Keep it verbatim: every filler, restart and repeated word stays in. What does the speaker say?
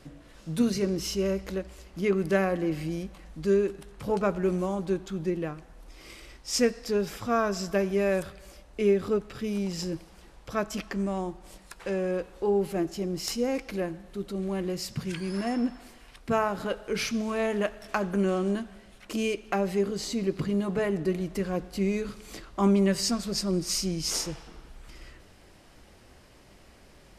douzième siècle, Yehuda Halevi, de, probablement de Tudela. Cette phrase, d'ailleurs, est reprise pratiquement euh, au vingtième siècle, tout au moins l'esprit lui-même, par Shmuel Agnon, qui avait reçu le prix Nobel de littérature en mille neuf cent soixante-six.